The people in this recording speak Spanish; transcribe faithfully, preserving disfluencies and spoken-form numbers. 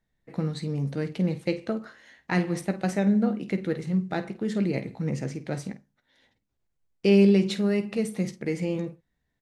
Conocimiento de que en efecto algo está pasando y que tú eres empático y solidario con esa situación. El hecho de que estés presente